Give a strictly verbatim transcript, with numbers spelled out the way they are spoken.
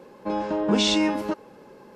wishing for